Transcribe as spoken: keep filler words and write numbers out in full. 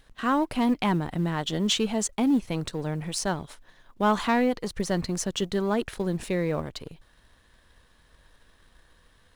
How can Emma imagine she has anything to learn herself, while Harriet is presenting such a delightful inferiority?